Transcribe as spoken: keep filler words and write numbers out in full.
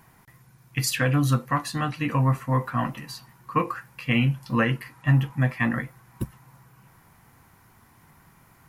It straddles approximately over four counties: Cook, Kane, Lake, and McHenry.